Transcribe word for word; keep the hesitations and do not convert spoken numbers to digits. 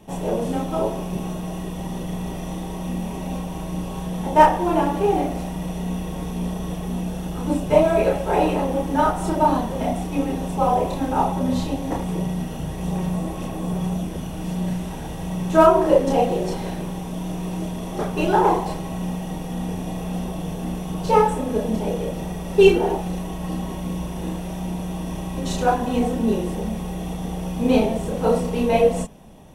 There was no hope. At that point I panicked. I was very afraid I would not survive the next few minutes while they turned off the machine. Drum couldn't take it. He left. Jackson couldn't take it. He left. It struck me as amusing. Men are supposed to be made of